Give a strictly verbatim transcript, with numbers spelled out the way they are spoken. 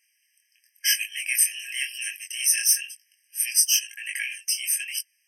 Ständige Formulierungen wie diese sind fast schon eine Garantie für nicht